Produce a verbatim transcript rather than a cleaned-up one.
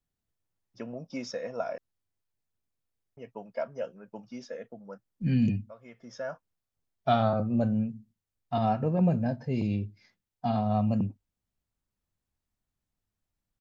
chúng muốn chia sẻ lại và cùng cảm nhận rồi cùng chia sẻ cùng mình. Ừ. Còn Hiệp thì sao? À, mình à, đối với mình á, thì à, mình